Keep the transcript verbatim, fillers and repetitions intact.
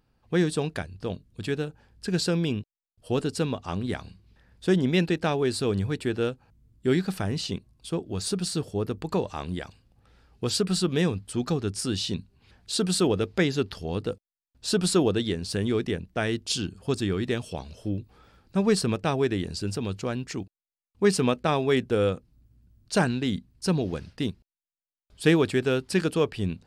我有一种感动，我觉得这个生命活得这么昂扬，所以你面对大卫的时候，你会觉得有一个反省，说我是不是活得不够昂扬，我是不是没有足够的自信，是不是我的背是驼的，是不是我的眼神有一点呆滞，或者有一点恍惚。那为什么大卫的眼神这么专注？为什么大卫的站立这么稳定？所以我觉得这个作品